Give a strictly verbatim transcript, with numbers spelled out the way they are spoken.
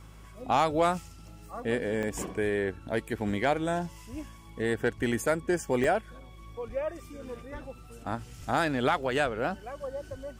agua, eh, este, hay que fumigarla, sí. eh, fertilizantes, foliar. Foliares y en el riego. Ah, ah, en el agua ya, ¿verdad? En el agua ya también.